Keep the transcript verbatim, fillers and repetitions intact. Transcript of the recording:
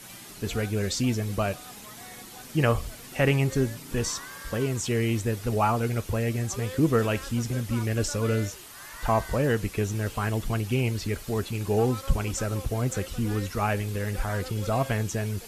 this regular season. But, you know, heading into this play-in series that the Wild are going to play against Vancouver, like, he's going to be Minnesota's top player, because in their final twenty games, he had fourteen goals, twenty-seven points. Like, he was driving their entire team's offense, and